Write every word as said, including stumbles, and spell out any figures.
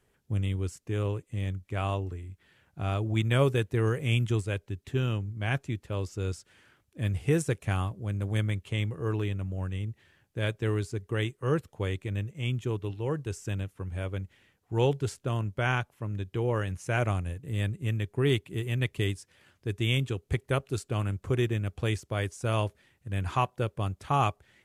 when he was still in Galilee. Uh, we know that there were angels at the tomb. Matthew tells us in his account, when the women came early in the morning, that there was a great earthquake, and an angel of the Lord descended from heaven, rolled the stone back from the door, and sat on it. And in the Greek, it indicates that the angel picked up the stone and put it in a place by itself, and then hopped up on top.